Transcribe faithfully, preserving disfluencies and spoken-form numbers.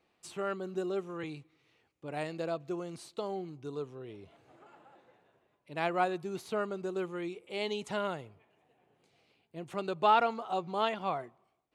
sermon delivery, but I ended up doing stone delivery. And I'd rather do sermon delivery anytime. And from the bottom of my heart,